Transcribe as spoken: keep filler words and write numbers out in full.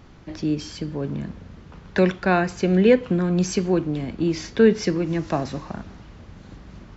есть сегодня. Только семь лет, но не сегодня. И стоит сегодня пазуха.